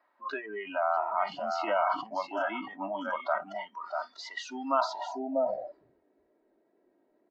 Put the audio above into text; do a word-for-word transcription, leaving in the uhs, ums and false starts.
de la agencia Wapurari es muy importante. Se suma, se suma